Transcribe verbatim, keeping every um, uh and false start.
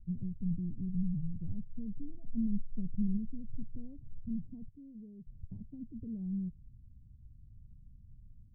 and it's going to be even harder. So doing it amongst a community of people can help you with that sense of belonging.